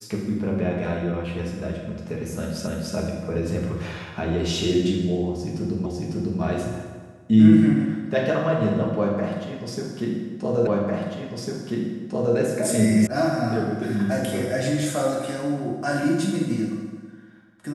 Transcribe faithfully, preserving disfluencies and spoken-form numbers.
que eu fui para B H e eu achei a cidade muito interessante, sabe? Por exemplo, aí é cheio de morros e tudo mais e tudo mais. E Uhum. tem aquela mania, não, pô, é pertinho, não sei o quê, toda pô, é pertinho, não sei o quê, toda dez Sim, quilômetros. É aham. muito isso, Aqui mano. a gente fala que é o Ali de Mineiro. Porque